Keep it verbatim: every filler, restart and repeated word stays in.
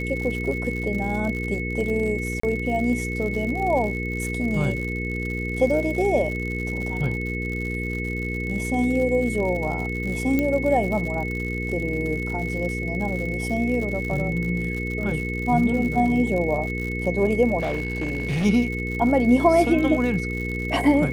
結構低くってなーって言ってるそういうピアニストでも月に手取りでどうだろう、はい、にせんユーロ以上はにせんユーロぐらいはもらってる感じですね。なのでにせんユーロだから、はい、さんじゅうまんえん以上は手取りでもらうっていう、えー、あんまり日本円にそんなもらえるんですかはい、